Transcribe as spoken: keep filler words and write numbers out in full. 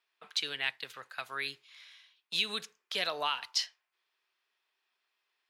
to an active recovery, you would get a lot.